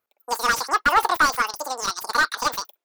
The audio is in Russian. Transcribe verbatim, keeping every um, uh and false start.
Если желающих нет, позвольте представить слово заместителю генерального секретаря конференции.